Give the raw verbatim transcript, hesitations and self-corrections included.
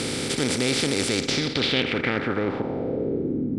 Nation is a two percent for controversial.